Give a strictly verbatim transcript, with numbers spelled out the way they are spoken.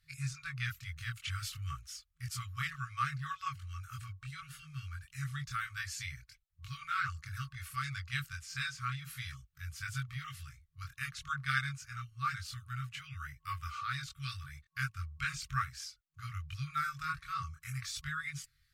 isn't a gift you give just once. It's a way to remind your loved one of a beautiful moment every time they see it. Blue Nile can help you find the gift that says how you feel and says it beautifully, with expert guidance and a wide assortment of jewelry of the highest quality at the best price. Go to Blue Nile dot com and experience